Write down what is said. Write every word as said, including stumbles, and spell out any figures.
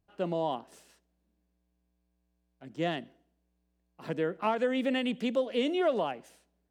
them off. Again, are there, are there even any people in your life